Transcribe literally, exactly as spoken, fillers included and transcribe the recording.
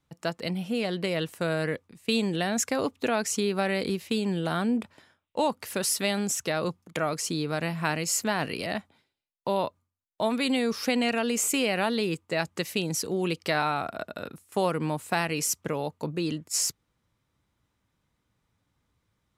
att en hel del för finländska uppdragsgivare i Finland och för svenska uppdragsgivare här i Sverige. Och om vi nu generaliserar lite att det finns olika form- och färgspråk och bildspråk